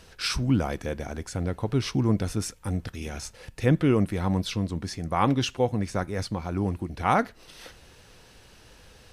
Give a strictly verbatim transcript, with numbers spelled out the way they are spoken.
Schulleiter der Alexander-Koppel-Schule und das ist Andreas Tempel und wir haben uns schon so ein bisschen warm gesprochen. Ich sage erstmal Hallo und guten Tag.